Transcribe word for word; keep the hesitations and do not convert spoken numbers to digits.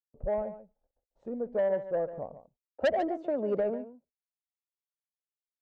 Apply. See mcdonalds dot com. Put industry leading